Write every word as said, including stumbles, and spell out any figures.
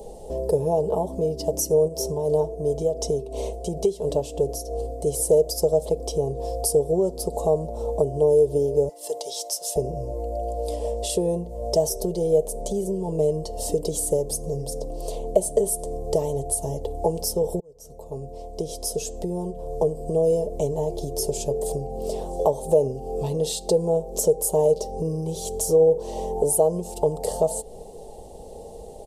gehören auch Meditationen zu meiner Mediathek, die dich unterstützt, dich selbst zu reflektieren, zur Ruhe zu kommen und neue Wege für dich zu finden. Schön, dass du dir jetzt diesen Moment für dich selbst nimmst. Es ist deine Zeit, um zur Ruhe zu kommen, dich zu spüren und neue Energie zu schöpfen. Auch wenn meine Stimme zurzeit nicht so sanft und kraftvoll